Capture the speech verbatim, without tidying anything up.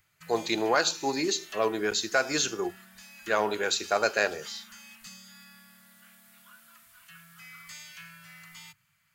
Continuà estudis a la Universitat d'Innsbruck i a la Universitat d'Atenes.